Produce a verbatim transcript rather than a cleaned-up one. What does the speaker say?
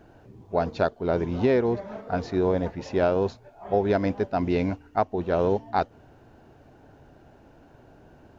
Huanchaco Ladrilleros han sido beneficiados, obviamente también apoyado a